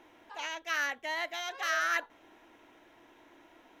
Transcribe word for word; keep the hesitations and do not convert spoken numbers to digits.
กลางอากาศแกกลางอากาศ